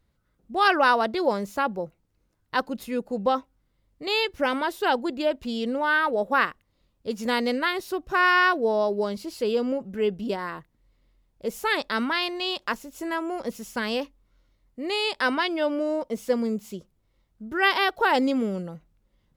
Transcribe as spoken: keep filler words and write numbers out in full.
bɔɔlo a wɔde wɔn nsa bɔ, akuturukubɔ, ne prama so agodie pii no ara wɔ hɔ a ɛgyina ne nan so paa wɔ wɔn nhyehyɛeɛ mu berɛ biara. Ɛsiane aman ne asetena mu nsesaeɛ ne amanyɔ mu nsɛm nti, berɛ ɛrekɔ anim no,